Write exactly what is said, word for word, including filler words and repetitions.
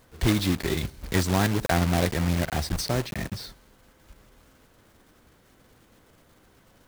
P G B is lined with aromatic amino acid side chains.